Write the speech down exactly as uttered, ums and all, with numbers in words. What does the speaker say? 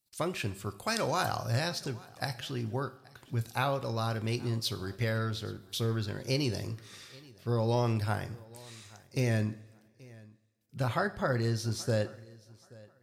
function for quite a while. It has to actually work without a lot of maintenance or repairs or service or anything for a long time. And the hard part is, is that